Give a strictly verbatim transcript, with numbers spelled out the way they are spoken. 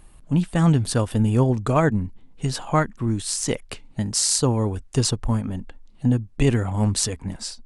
When he found himself in the old garden, his heart grew sick and sore with disappointment and a bitter homesickness.